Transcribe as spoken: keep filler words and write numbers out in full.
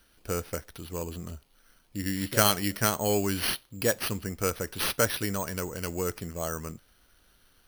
perfect as well, isn't there? You you yeah. can't you can't always get something perfect, especially not in a in a work environment.